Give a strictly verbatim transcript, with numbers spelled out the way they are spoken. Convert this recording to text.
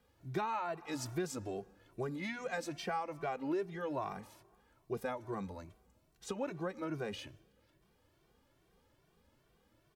God is visible when you as a child of God live your life without grumbling. So what a great motivation.